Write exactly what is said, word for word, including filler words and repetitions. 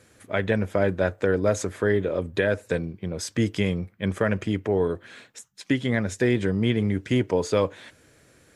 identified that they're less afraid of death than, you know, speaking in front of people or speaking on a stage or meeting new people. So